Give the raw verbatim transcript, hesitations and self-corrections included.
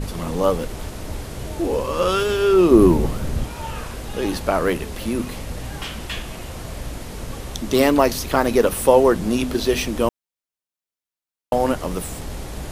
I love it. Whoa! Look, he's about ready to puke. Dan likes to kind of get a forward knee position going of the